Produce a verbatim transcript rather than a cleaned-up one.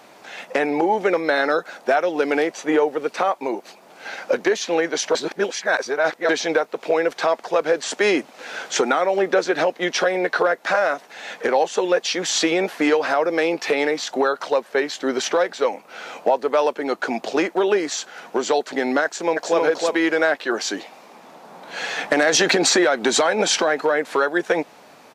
and move in a manner that eliminates the over-the-top move. Additionally, the stress is positioned at the point of top club head speed. So not only does it help you train the correct path, it also lets you see and feel how to maintain a square club face through the strike zone, while developing a complete release, resulting in maximum club head speed and accuracy. And as you can see, I've designed the Strike Right for everything